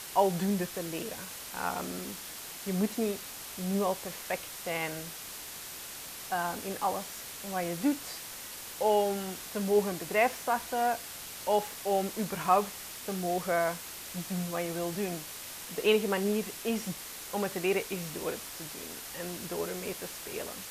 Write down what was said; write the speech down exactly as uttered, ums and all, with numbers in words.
aldoende te leren. Um, je moet niet nu al perfect zijn um, in alles wat je doet om te mogen een bedrijf starten of om überhaupt te mogen doen wat je wil doen. De enige manier is om het te leren is door het te doen en door ermee te spelen.